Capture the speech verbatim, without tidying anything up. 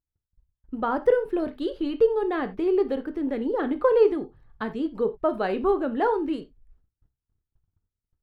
Bathroom ఫ్లోర్కి heating ఉన్న అద్దె ఇల్లు దొరుకుతుందని అనుకోలేదు. అది గొప్ప వైభోగంలా ఉంది.